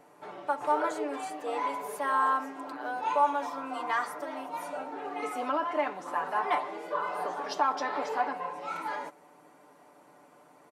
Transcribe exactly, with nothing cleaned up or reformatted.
Pa pomaže mi učiteljica, pomažu mi nastavnici. Jesi imala tremu sada? Ne. Šta očekuješ sada?